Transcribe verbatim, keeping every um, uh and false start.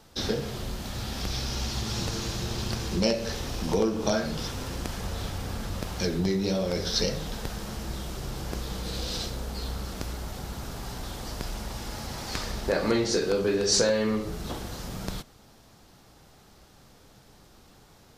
Make gold coins as medium of exchange. That means that they'll be the same